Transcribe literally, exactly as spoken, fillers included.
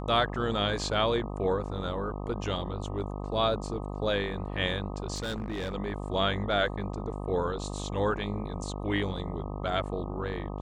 The doctor and I sallied forth in our pajamas with clods of clay in hand to send the enemy flying back into the forest, snorting and squealing with baffled rage.